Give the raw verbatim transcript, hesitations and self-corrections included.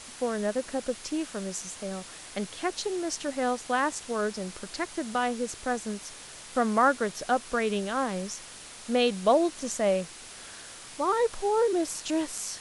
for another cup of tea for Missus Hale, and catching Mister Hale's last words and protected by his presence from Margaret's upbraiding eyes, made bold to say, "My poor mistress,